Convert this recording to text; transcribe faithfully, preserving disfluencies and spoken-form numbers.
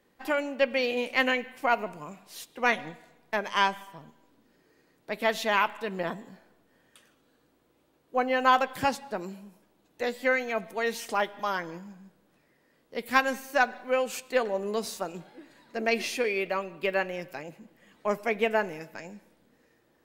turned to be an incredible strength and asset, because you have to admit, when you're not accustomed to hearing a voice like mine, you kind of sit real still and listen to make sure you don't get anything or forget anything.